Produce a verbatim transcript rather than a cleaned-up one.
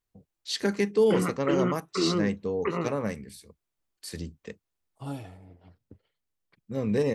仕掛けと魚がマッチしないとかからないんですよ、釣りって。はい。なので、